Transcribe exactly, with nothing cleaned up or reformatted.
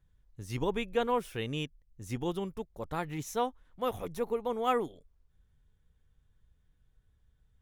জীৱবিজ্ঞানৰ শ্ৰেণীত জীৱ-জন্তুক কটাৰ দৃশ্য মই সহ্য কৰিব নোৱাৰোঁ।